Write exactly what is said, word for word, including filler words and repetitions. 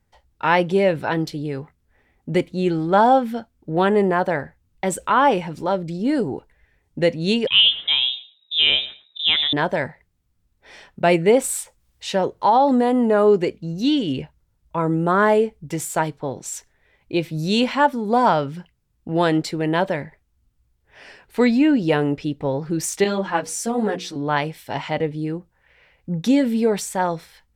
I give unto you, that ye love one another, as I have loved you, that ye another. By this shall all men know that ye are my disciples, if ye have love one to another. For you young people who still have so much life ahead of you, give yourself